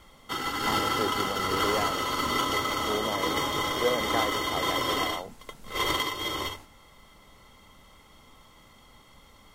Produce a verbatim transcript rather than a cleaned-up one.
เคยกินวันนี้หรือยังรู้ไหมเรื่องกลายเป็นข่าวใหญ่ไปแล้ว